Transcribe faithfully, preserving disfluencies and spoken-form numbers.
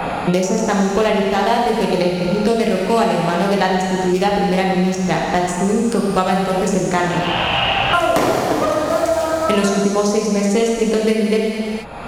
La Iglesia está muy polarizada desde que el ejército derrocó al hermano de la destituida primera ministra, Tatsun, que ocupaba entonces el cargo. En los últimos seis meses, cientos de miles